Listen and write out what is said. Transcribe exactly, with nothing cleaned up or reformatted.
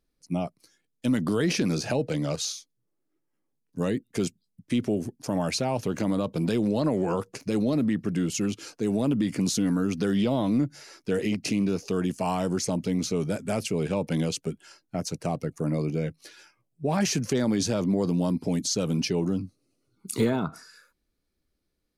It's not. Immigration is helping us, right? Because people from our South are coming up and they want to work. They want to be producers. They want to be consumers. They're young. They're eighteen to thirty-five or something. So that, that's really helping us, but that's a topic for another day. Why should families have more than one point seven children? Yeah.